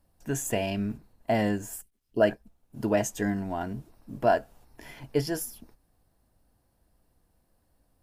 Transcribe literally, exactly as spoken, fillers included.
the same as like the Western one, but it's just